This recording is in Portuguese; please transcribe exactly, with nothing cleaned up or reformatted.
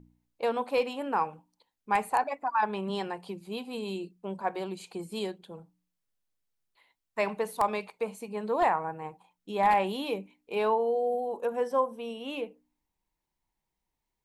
Eu não queria ir, não. Mas sabe aquela menina que vive com cabelo esquisito? Tem um pessoal meio que perseguindo ela, né? E aí eu, eu resolvi ir.